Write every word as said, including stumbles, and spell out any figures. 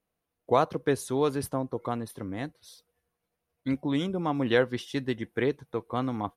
Quatro pessoas estão tocando instrumentos, incluindo uma mulher vestida de preto tocando uma